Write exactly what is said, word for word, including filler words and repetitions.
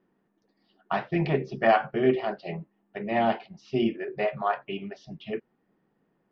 I think it's about bird hunting, but now I can see that that might be misinterpreted.